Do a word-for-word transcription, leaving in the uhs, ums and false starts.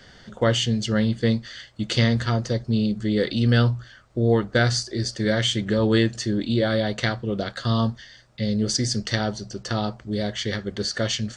questions or anything, you can contact me via email, or best is to actually go into E I I capital dot com and you'll see some tabs at the top. We actually have a discussion